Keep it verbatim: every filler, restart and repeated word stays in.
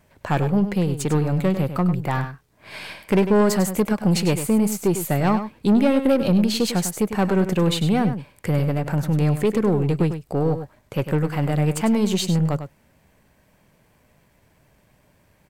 바로 홈페이지로 연결될 겁니다. 그리고 저스트팝 공식 에스엔에스도 있어요. 인별그램 엠비씨 저스트팝으로 들어오시면 그날그날 방송 내용 피드로 올리고 있고 댓글로 간단하게 참여해 주시는 것